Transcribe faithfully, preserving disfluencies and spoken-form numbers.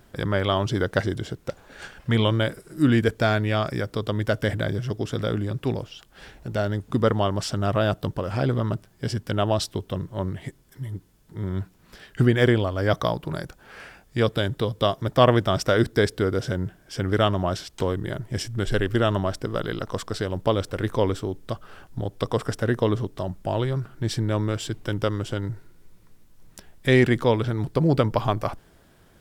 ja meillä on siitä käsitys, että milloin ne ylitetään ja, ja tota, mitä tehdään, jos joku sieltä yli on tulossa. Ja tämä niin kybermaailmassa nämä rajat on paljon häilyvämmät ja sitten nämä vastuut on, on niin, mm, hyvin eri lailla jakautuneita. Joten tuota, me tarvitaan sitä yhteistyötä sen, sen viranomaisesta toimijan ja sitten myös eri viranomaisten välillä, koska siellä on paljon sitä rikollisuutta, mutta koska sitä rikollisuutta on paljon, niin sinne on myös sitten tämmöisen ei-rikollisen, mutta muuten pahan tahtoisen